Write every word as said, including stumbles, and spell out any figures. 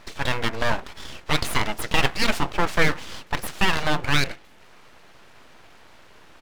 put in below. Like I said, it's got a beautiful profile, but it's a fairly low grade.